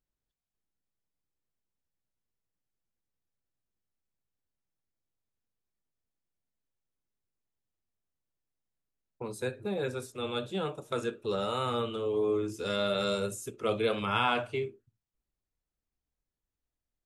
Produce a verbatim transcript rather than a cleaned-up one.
Com certeza, senão não adianta fazer planos, ah, se programar, que